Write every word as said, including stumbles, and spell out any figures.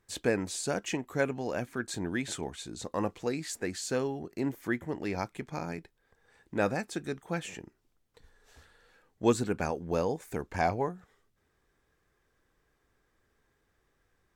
spend such incredible efforts and resources on a place they so infrequently occupied? Now that's a good question. Was it about wealth or power?